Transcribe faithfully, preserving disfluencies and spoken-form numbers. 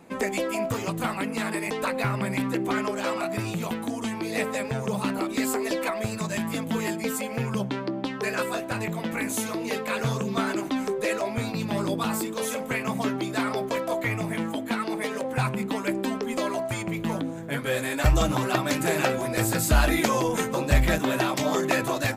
Te distinto y otra mañana en esta gama, en este panorama grillo oscuro y miles de muros atraviesan el camino del tiempo y el disimulo, de la falta de comprensión y el calor humano. De lo mínimo, lo básico siempre nos olvidamos, puesto que nos enfocamos en lo plástico, lo estúpido, lo típico, envenenándonos la mente en algo innecesario. ¿Dónde quedó el amor dentro de